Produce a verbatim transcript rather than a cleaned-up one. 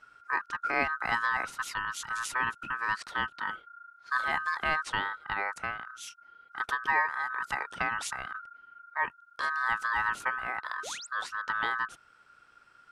Article in our systems is a sort of perverse character. So he had not answer at our times, and to lure in without countersign, or any of the letter from Uranus was not demanded.